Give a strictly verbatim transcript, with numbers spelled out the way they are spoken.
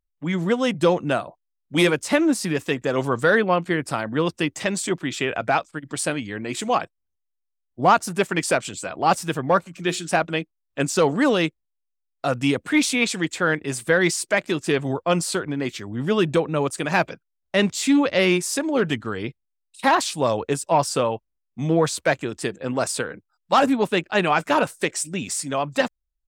We really don't know. We have a tendency to think that over a very long period of time, real estate tends to appreciate about three percent a year nationwide. Lots of different exceptions to that, lots of different market conditions happening. And so really, uh, the appreciation return is very speculative or uncertain in nature. We really don't know what's going to happen. And to a similar degree, cash flow is also more speculative and less certain. A lot of people think, I know, I've got a fixed lease. You know, I'm definitely